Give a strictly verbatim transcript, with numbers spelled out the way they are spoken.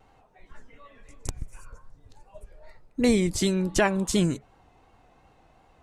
历经将近